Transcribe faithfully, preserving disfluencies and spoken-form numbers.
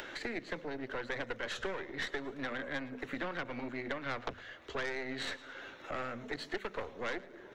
Succeed simply because they have the best stories. They, you know, and if you don't have a movie, you don't have plays, um, it's difficult, right?